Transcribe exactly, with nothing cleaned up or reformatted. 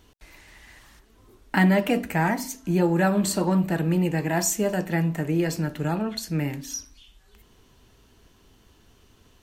En aquest cas, hi haurà un segon termini de gràcia de trenta dies naturals més.